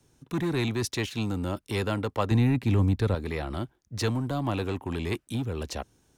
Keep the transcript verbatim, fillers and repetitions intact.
Jodhpuri railway സ്റ്റേഷനിൽ നിന്ന് ഏതാണ്ട് പതിനേഴ് കിലോമീറ്റർ അകലെയാണ് ജമുണ്ട മലകൾക്കുള്ളിലെ ഈ വെള്ളച്ചാട്ടം.